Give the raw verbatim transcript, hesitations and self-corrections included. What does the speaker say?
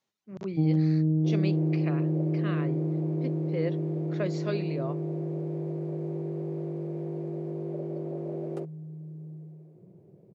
wych, Jamaica, cau, pupur, croeshoelio.